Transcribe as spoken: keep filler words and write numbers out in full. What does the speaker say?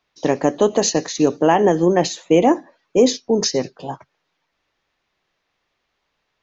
Demostra que tota secció plana d'una esfera és un cercle.